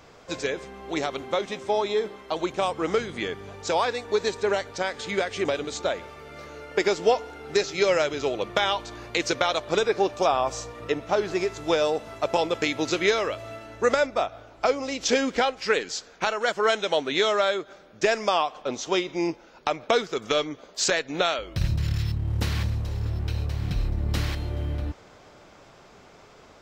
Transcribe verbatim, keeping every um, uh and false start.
We haven't voted for you and we can't remove you. So I think with this direct tax you actually made a mistake. Because what this euro is all about, it's about a political class imposing its will upon the peoples of Europe. Remember, only two countries had a referendum on the euro, Denmark and Sweden, and both of them said no.